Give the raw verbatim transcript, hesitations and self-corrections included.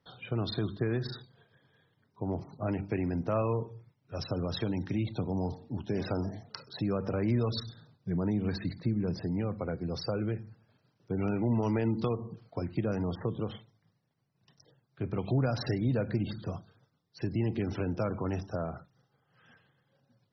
Yo no sé ustedes cómo han experimentado la salvación en Cristo, cómo ustedes han sido atraídos de manera irresistible al Señor para que los salve, pero en algún momento cualquiera de nosotros que procura seguir a Cristo se tiene que enfrentar con esta